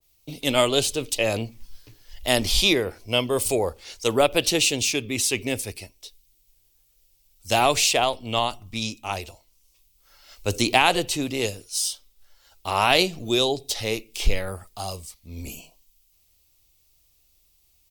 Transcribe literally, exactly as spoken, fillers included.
in our list of ten. And here, number four, the repetition should be significant. Thou shalt not be idle. But the attitude is, I will take care of me.